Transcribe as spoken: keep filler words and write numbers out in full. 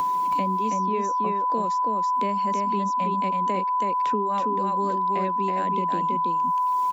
And this, and year, this year, of course, of course there has there been, has been an attack, attack throughout, throughout the world, the world every, every other day. Other day.